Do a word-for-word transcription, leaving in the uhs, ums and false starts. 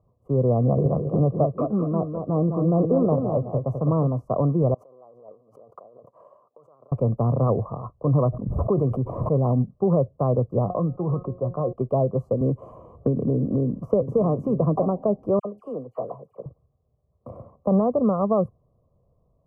Syyriaan ja Irakiin, että mä, mä, en, mä en ymmärrä, että tässä maailmassa on vielä sellaisia ihmisiä, jotka eivät osaa rakentaa rauhaa, kun he ovat kuitenkin, heillä on puhetaidot ja on tulkit ja kaikki käytössä, niin, niin, niin, niin se, sehän, siitähän tämä kaikki on kiinni tällä hetkellä. Tämän näytelmän avaus